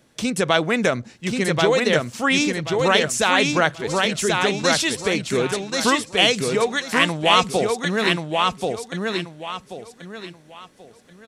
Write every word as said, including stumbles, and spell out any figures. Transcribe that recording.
Quinta by Wyndham. You Quinta can enjoy Wyndham. their free, you can enjoy bright their side free, breakfast, bright featuring side delicious baked goods, fruit, fruit eggs, yogurt, and waffles, and really and waffles, and really and waffles, and really and waffles.